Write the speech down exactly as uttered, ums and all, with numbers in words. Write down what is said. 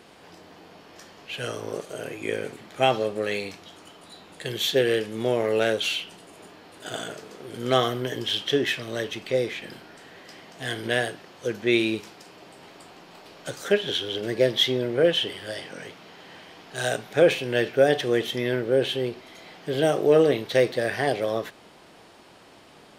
So uh, you're probably considered more or less uh, non-institutional education. And that would be a criticism against the university, actually. A person that graduates from the university is not willing to take their hat off